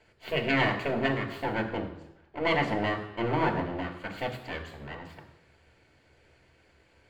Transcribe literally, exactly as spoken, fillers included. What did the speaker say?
So here are two hundred silver coins, and that is enough and more than enough for such types of medicine.